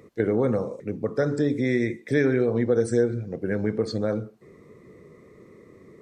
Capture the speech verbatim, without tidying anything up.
Pero bueno, lo importante que creo yo, a mi parecer, una opinión muy personal,